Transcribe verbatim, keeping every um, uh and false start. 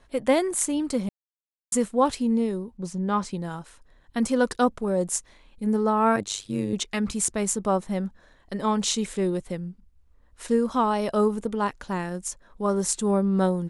It then seemed to him as if what he knew was not enough, and he looked upwards in the large, huge, empty space above him, and on she flew with him, flew high over the black clouds, while the storm moaned